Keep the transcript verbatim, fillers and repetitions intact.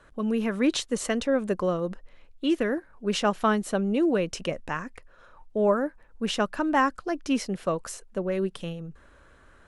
When we have reached the center of the globe, either we shall find some new way to get back, or we shall come back like decent folks the way we came.